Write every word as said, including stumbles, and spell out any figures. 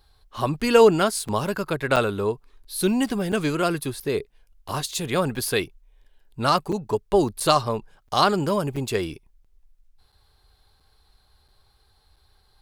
హంపీలో ఉన్న స్మారక కట్టడాలలో సున్నితమైన వివరాలు చూస్తే ఆశ్చర్యం అనిపిస్తాయి, నాకు గొప్ప ఉత్సాహం, ఆనందం అనిపించాయి.